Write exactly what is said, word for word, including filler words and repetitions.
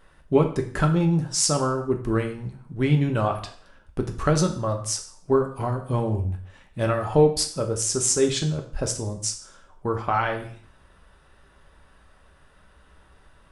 What the coming summer would bring, we knew not, but the present months were our own, and our hopes of a cessation of pestilence were high.